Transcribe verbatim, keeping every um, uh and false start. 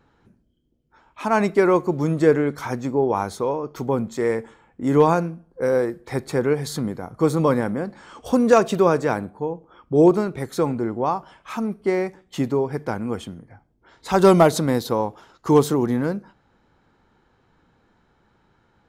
하나님께로 그 문제를 가지고 와서 두 번째 이러한 대체를 했습니다. 그것은 뭐냐면 혼자 기도하지 않고 모든 백성들과 함께 기도했다는 것입니다. 사 절 말씀에서 그것을 우리는